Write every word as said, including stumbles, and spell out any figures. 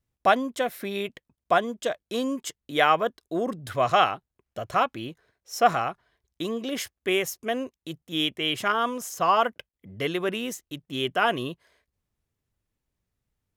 पञ्च फीट् पञ्च इञ्च् यावत् ऊर्ध्वः, तथापि सः इङ्ग्लिश् पेस्मेन् इत्येतेषां सार्ट् डेलिवरीस् इत्येतानि